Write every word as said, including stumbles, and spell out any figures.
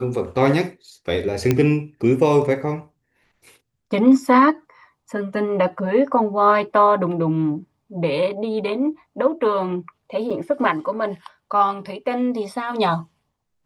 Con vật to nhất, vậy là Sơn Tinh cưỡi voi phải không? Chính xác, Sơn Tinh đã cưỡi con voi to đùng đùng để đi đến đấu trường thể hiện sức mạnh của mình. Còn Thủy Tinh thì sao nhờ?